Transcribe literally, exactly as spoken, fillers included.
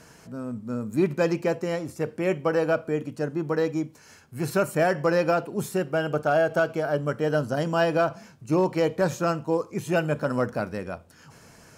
Wheat बैली कहते हैं, इससे पेट बढ़ेगा, पेट की चर्बी बढ़ेगी। विसरल फैट बढ़ेगा तो उससे मैंने बताया था कि एरोमेटेज एंजाइम आएगा जो कि टेस्टोस्टेरोन को एस्ट्रोजन में कन्वर्ट कर देगा।